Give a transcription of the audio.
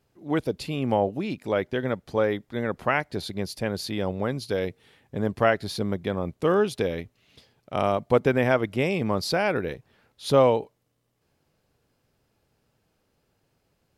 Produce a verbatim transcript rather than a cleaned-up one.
with a team all week. Like they're going to play, they're going to practice against Tennessee on Wednesday and then practice them again on Thursday. Uh, but then they have a game on Saturday. So